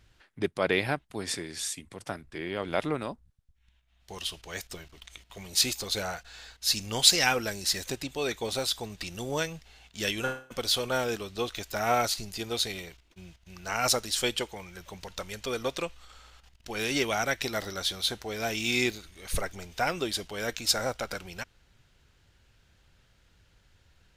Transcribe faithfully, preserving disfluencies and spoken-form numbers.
de pareja, pues es importante hablarlo, ¿no? Por supuesto, y porque, como insisto, o sea, si no se hablan y si este tipo de cosas continúan y hay una persona de los dos que está sintiéndose mm, nada satisfecho con el comportamiento del otro, puede llevar a que la relación se pueda ir fragmentando y se pueda quizás hasta terminar.